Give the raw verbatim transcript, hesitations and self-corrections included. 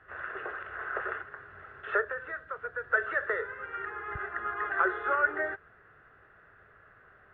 setecientos setenta y siete. Al son.